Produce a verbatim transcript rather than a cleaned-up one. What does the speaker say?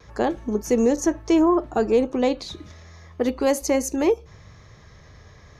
कर मुझसे मिल सकते हो। अगेन पोलाइट रिक्वेस्ट है इसमें।